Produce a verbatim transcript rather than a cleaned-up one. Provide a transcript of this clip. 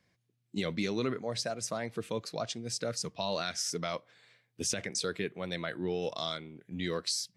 you know, be a little bit more satisfying for folks watching this stuff. So Paul asks about the Second Circuit, when they might rule on New York's